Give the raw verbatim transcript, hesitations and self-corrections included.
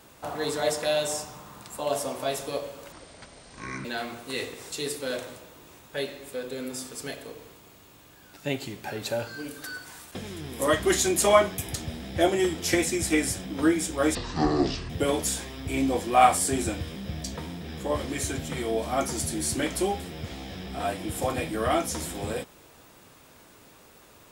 Rees Racecars, follow us on Facebook, and um, yeah, cheers for Pete for doing this for SmackDown. Thank you, Peter. Alright, question time. How many chassis has Rees Racecars built end of last season? Private message your answers to SmackTalk. Uh, you can find out your answers for that.